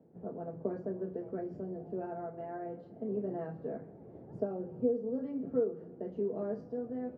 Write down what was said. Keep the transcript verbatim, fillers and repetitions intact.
But when, of course, I lived at Graceland and throughout our marriage, and even after. So here's living proof that you are still there